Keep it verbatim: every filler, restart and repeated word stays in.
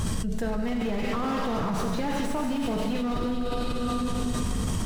sunt membri ai altor asociații sau din potrivă